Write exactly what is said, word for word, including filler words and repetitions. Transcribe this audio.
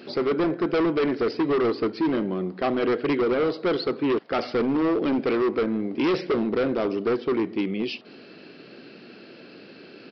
Să vedem câtă lubeniță. Sigur o să ținem în camere frigo, dar eu sper să fie, ca să nu întrerupem. Este un brand al județului Timiș.